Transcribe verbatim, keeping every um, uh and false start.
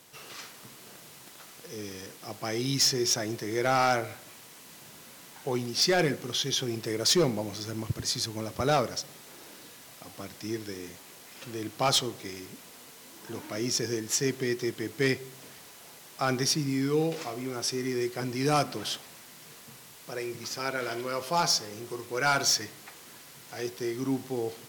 eh, a países a integrar o iniciar el proceso de integración, vamos a ser más precisos con las palabras, a partir de, del paso que los países del C P T P P han decidido. Había una serie de candidatos para ingresar a la nueva fase, incorporarse a este grupo